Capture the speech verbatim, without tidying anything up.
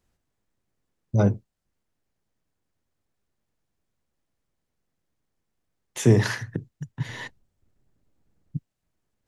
Dai. Sì.